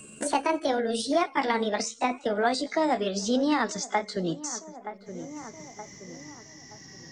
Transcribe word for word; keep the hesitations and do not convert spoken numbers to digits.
Llicenciat en Teologia per la Universitat Teològica de Virgínia als Estats Units.